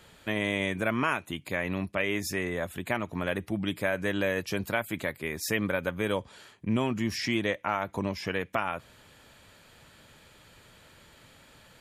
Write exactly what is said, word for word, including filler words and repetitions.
drammatica in un paese africano come la Repubblica del Centrafrica, che sembra davvero non riuscire a conoscere pace.